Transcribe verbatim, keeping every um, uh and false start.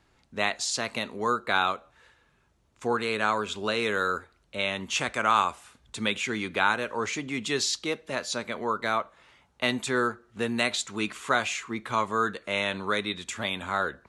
that second workout forty-eight hours later and check it off to make sure you got it? Or should you just skip that second workout, enter the next week fresh, recovered, and ready to train hard?